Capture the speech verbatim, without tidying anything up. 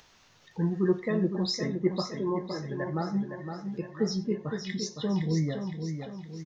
Au niveau local, le conseil départemental de la Marne est présidé par Christian Bruyas.